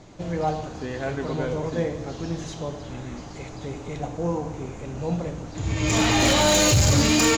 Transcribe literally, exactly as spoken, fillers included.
Un rival sí, el promotor de Tranquility Sport, mm-hmm. este, el apodo, que el nombre.